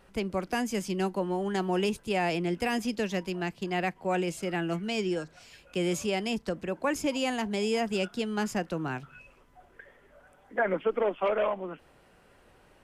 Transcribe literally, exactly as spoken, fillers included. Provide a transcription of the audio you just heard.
esta importancia, sino como una molestia en el tránsito. Ya te imaginarás cuáles eran los medios que decían esto, pero ¿cuáles serían las medidas de aquí en más a tomar? Mira, nosotros ahora vamos a